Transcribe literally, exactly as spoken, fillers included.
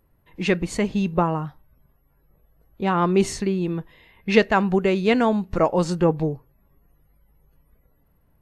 že by se hýbala. Já myslím, že tam bude jenom pro ozdobu.